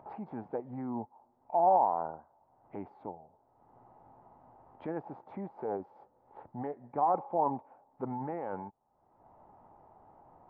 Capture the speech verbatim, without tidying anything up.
teaches that you are a soul. Genesis two says, God formed the man